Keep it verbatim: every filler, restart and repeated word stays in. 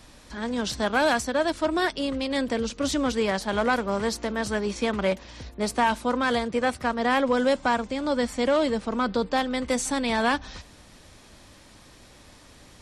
Años cerrada será de forma inminente en los próximos días a lo largo de este mes de diciembre. De esta forma, la entidad cameral vuelve partiendo de cero y de forma totalmente saneada